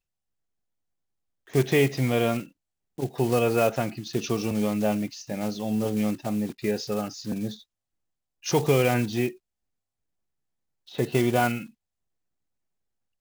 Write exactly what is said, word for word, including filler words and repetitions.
Kötü eğitim veren okullara zaten kimse çocuğunu göndermek istemez. Onların yöntemleri piyasadan silinir. Çok öğrenci çekebilen